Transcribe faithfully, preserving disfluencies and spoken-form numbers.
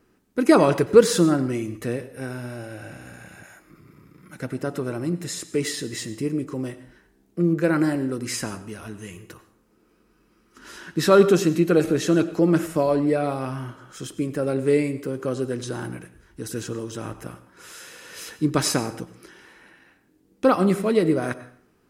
Perché a volte personalmente eh, è capitato veramente spesso di sentirmi come un granello di sabbia al vento. Di solito ho sentito l'espressione come foglia sospinta dal vento e cose del genere. Io stesso l'ho usata in passato. Però ogni foglia è diversa.